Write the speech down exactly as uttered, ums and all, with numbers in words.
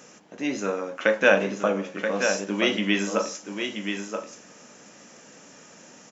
I think it's a character I identify with because the way he raises up, the way he raises up.